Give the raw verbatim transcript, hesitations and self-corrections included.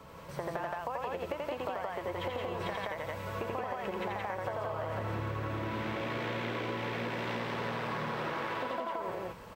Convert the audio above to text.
In about forty to fifty flights of the training instructor before they can traverse solo.